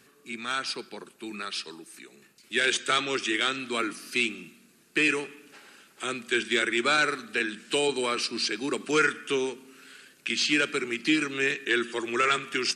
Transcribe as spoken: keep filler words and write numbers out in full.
y más oportuna solución. Ya estamos llegando al fin, pero antes de arribar del todo a su seguro puerto, quisiera permitirme el formular ante usted